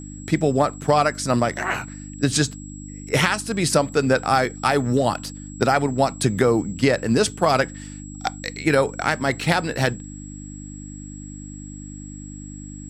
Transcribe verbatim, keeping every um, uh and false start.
People want products, and I'm like, ah, it's just, it has to be something that I, I want, that I would want to go get. And this product, you know, I, my cabinet had